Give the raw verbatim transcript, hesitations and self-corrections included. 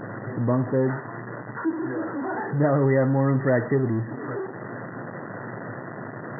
The bunk beds. That way we have more room for activities.